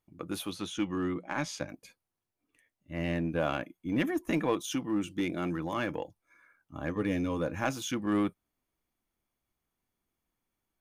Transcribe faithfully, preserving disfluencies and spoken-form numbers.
but this was the Subaru Ascent. And uh, you never think about Subarus being unreliable. Uh, everybody I know that has a Subaru